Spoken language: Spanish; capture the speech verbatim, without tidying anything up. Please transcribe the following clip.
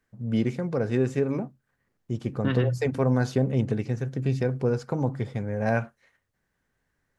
virgen, por así decirlo, y que con toda Ujú. esa información e inteligencia artificial puedas como que generar